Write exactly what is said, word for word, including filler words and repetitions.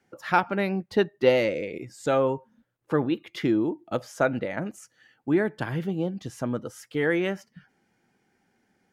what's happening today. So for week two of Sundance, we are diving into some of the scariest